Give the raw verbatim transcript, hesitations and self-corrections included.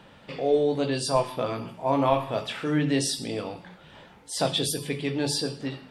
all that is offered on offer through this meal, such as the forgiveness of the